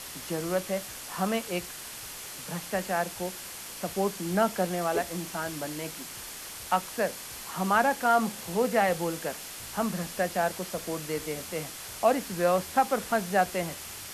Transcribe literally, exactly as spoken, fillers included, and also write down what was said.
ज़रूरत है हमें एक भ्रष्टाचार को सपोर्ट न करने वाला इंसान बनने की। अक्सर हमारा काम हो जाए बोलकर हम भ्रष्टाचार को सपोर्ट देते रहते हैं और इस व्यवस्था पर फंस जाते हैं